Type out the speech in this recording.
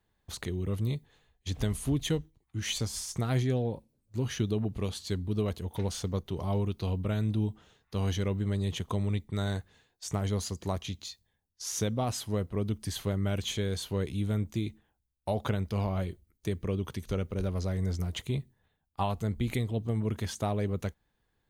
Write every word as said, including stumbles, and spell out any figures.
úrovni, že ten Fuťo už sa snažil dlhšiu dobu proste budovať okolo seba tú auru toho brandu, toho, že robíme niečo komunitné, snažil sa tlačiť seba, svoje produkty, svoje merče, svoje eventy, okrem toho aj tie produkty, ktoré predáva za iné značky, ale ten Peek and Cloppenburg je stále iba tak